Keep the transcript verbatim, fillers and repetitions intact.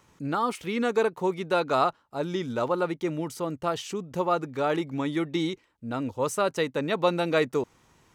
ನಾವ್ ಶ್ರೀನಗರಕ್ ಹೋಗಿದ್ದಾಗ ಅಲ್ಲಿ ಲವಲವಿಕೆ ಮೂಡ್ಸೋಂಥ ಶುದ್ಧವಾದ್ ಗಾಳಿಗ್ ಮೈಯೊಡ್ಡಿ ನಂಗ್ ಹೊಸ ಚೈತನ್ಯ ಬಂದಂಗಾಯ್ತು.